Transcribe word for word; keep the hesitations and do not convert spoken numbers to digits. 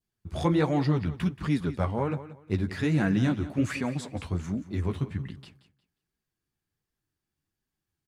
Le premier enjeu de toute prise de parole est de créer un lien de confiance entre vous et votre public.